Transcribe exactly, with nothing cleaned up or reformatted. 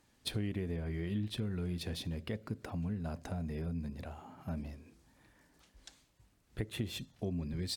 저일에 대하여 일절 너희 자신의 깨끗함을 나타내었느니라. 아멘. 백칠십오 문